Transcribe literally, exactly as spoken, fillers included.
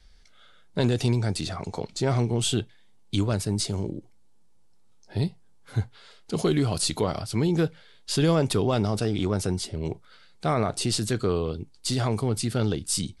那你再听听看吉祥航空，吉祥航空是一万三千五，哎，这汇率好奇怪啊！怎么一个十六万九万，然后再一个一万三千五？当然啦，其实这个吉祥航空的积分累计